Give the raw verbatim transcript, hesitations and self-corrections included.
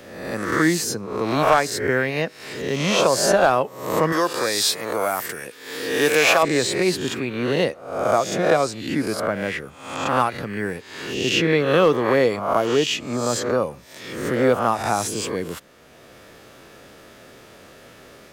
and priests and the Levites bearing it, then you shall set out from your place and go after it. Yet there shall be a space between you and it, about two thousand cubits by measure. Do not come near it, that you may know the way by which you must go, for you have not passed this way before.